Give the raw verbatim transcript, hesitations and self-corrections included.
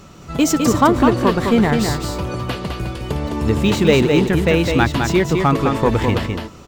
Is het toegankelijk voor beginners? De visuele interface maakt het zeer toegankelijk voor beginners.